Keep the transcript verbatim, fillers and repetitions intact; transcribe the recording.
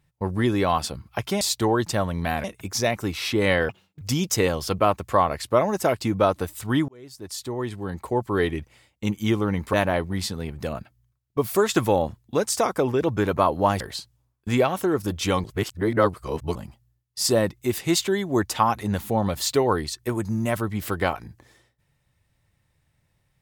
were really awesome. I can't storytelling matter exactly share details about the products, but I want to talk to you about the three ways that stories were incorporated in e-learning that I recently have done. But first of all, let's talk a little bit about why. The author of The Jungle Book said, if history were taught in the form of stories, it would never be forgotten.